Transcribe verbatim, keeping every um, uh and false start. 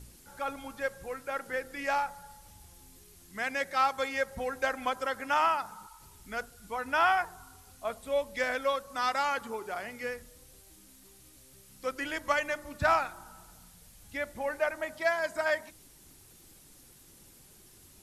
कल मुझे फोल्डर भेज दिया, मैंने कहा भाई ये फोल्डर मत रखना, न वरना अशोक गहलोत नाराज हो जाएंगे। तो दिलीप भाई ने पूछा कि फोल्डर में क्या ऐसा है कि